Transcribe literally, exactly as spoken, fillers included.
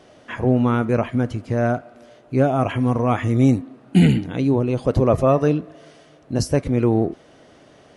محروما برحمتك يا أرحم الراحمين. أيها الإخوة الأفاضل، نستكمل